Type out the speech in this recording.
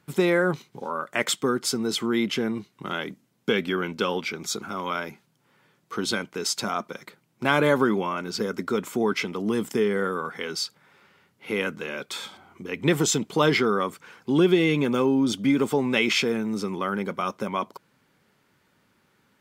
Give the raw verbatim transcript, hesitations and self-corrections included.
there, or experts in this region, I beg your indulgence in how I present this topic. Not everyone has had the good fortune to live there or has had that magnificent pleasure of living in those beautiful nations and learning about them up.